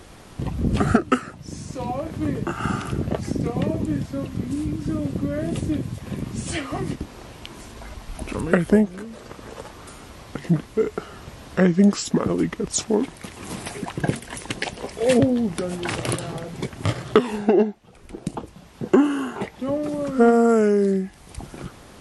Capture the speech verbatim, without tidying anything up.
Stop it. Stop it. Stop being so aggressive. Stop it. I think I can do it. I think Smiley gets one. Oh, done your bad. Don't worry. Hey.